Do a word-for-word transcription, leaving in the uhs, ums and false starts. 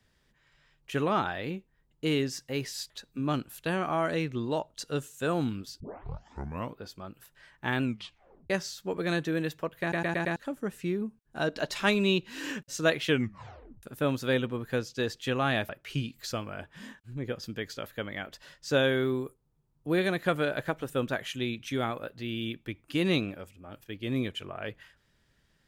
July is a month. There are a lot of films come out this month. And guess what we're going to do in this podcast? Cover a few, a, a tiny selection of films available, because this July, I like peak summer, we got some big stuff coming out. So we're going to cover a couple of films actually due out at the beginning of the month, beginning of July.